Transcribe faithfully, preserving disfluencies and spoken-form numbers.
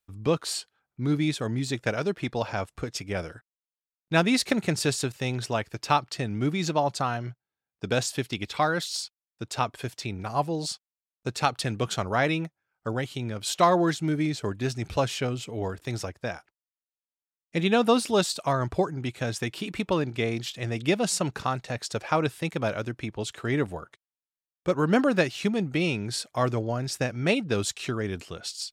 of books, movies, or music that other people have put together. Now, these can consist of things like the top ten movies of all time, the best fifty guitarists, the top fifteen novels, the top ten books on writing, a ranking of Star Wars movies or Disney Plus shows, or things like that. And you know, those lists are important because they keep people engaged and they give us some context of how to think about other people's creative work. But remember that human beings are the ones that made those curated lists.